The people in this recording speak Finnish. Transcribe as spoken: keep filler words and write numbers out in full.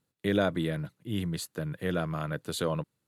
elävien ihmisten elämään, että se on